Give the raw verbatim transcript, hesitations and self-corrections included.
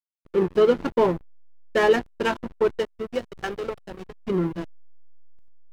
En todo Japón, Dallas trajo fuertes lluvias dejando los caminos inundados.